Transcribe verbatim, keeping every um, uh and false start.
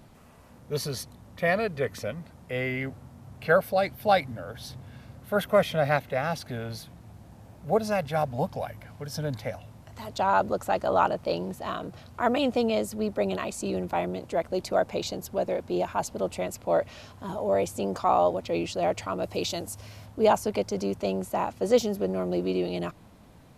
This is Tana Dixon, a CareFlight flight nurse. First question I have to ask is, what does that job look like? What does it entail? That job looks like a lot of things. Um, our main thing is we bring an I C U environment directly to our patients, whether it be a hospital transport uh, or a scene call, which are usually our trauma patients. We also get to do things that physicians would normally be doing in a